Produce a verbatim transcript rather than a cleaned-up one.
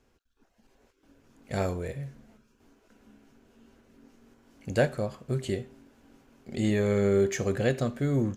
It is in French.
Ah ouais. D'accord, ok. Et euh, tu regrettes un peu ou